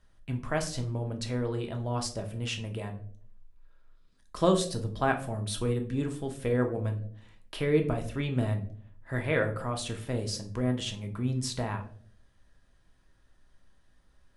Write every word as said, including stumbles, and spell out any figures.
impressed him momentarily and lost definition again. Close to the platform swayed a beautiful, fair woman, carried by three men, her hair across her face and brandishing a green staff.